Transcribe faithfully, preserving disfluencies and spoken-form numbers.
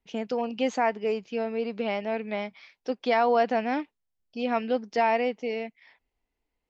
थे तो उनके साथ गई थी, और मेरी बहन और मैं। तो क्या हुआ था ना कि हम लोग जा रहे थे।